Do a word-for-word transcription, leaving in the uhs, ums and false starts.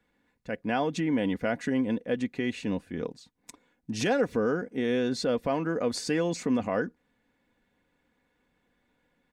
technology, manufacturing, and educational fields. Jennifer is a founder of Sales from the Heart.